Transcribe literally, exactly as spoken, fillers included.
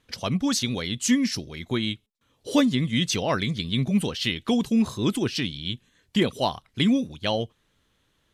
传播行为均属违规。欢迎与九二零影音工作室沟通合作事宜，电话零五五幺。